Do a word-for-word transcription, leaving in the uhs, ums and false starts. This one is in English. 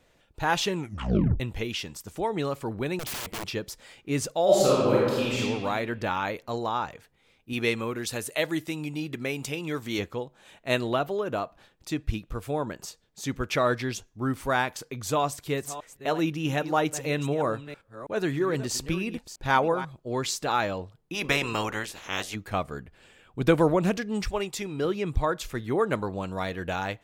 Passion and patience. The formula for winning championships is also what keeps your ride or die alive. eBay Motors has everything you need to maintain your vehicle and level it up to peak performance. Superchargers, roof racks, exhaust kits, L E D headlights, and more. Whether you're into speed, power, or style, eBay Motors has you covered. With over one hundred twenty-two million parts for your number one ride or die,